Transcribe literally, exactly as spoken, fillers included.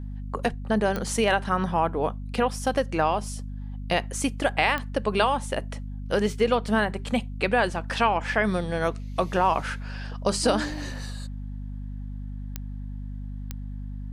Går, öppnar dörren och ser att han har då krossat ett glas. Eh, sitter och äter på glaset. Och det, det låter som att han äter knäckebröd. Så han krasar i munnen och, och glas. Och så...